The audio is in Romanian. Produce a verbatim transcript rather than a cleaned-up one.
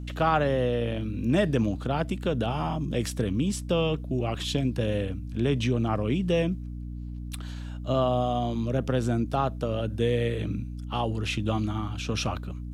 care nedemocratică, da, extremistă, cu accente legionaroide, reprezentată de Aur și doamna Șoșoacă.